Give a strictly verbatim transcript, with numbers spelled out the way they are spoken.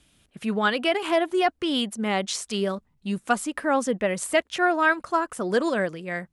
If you want to get ahead of the upbeads, Madge Steele, you fussy curls had better set your alarm clocks a little earlier.